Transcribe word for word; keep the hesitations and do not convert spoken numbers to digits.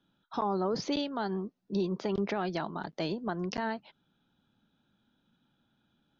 何老師問現正在油麻地問街